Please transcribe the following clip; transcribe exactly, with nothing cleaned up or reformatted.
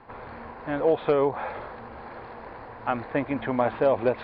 And also I'm thinking to myself, let's